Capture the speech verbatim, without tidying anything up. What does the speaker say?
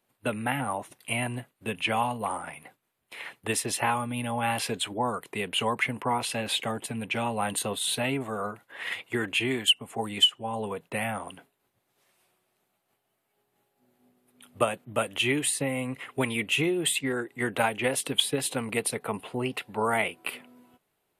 the mouth, and the jawline. This is how amino acids work. The absorption process starts in the jawline, so savor your juice before you swallow it down. But but juicing, when you juice, your your digestive system gets a complete break.